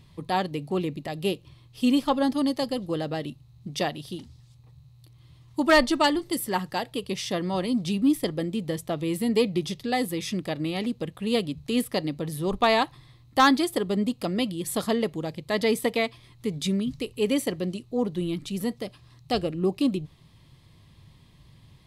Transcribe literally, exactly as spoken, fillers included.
Mortar दे गोले B दागे। खीरी खबरां थ्होने तगर गोलाबारी जारी ही। उपराज्यपाल हुंदे सलाहकार के के शर्मा होरें जिमीं सरबंधी दस्तावेजें दे डिजिटलाइजेशन करने आली प्रक्रिया गी तेज करने पर जोर पाया तां जे सरबंधी कम्मै गी सखल्ले पूरा कीता जाई सकै ते जिमीं ते एह्दे सरबंधी होर दुइयां चीजें तगर लोकें दी